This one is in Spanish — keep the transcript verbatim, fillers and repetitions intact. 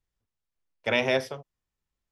¿Crees eso?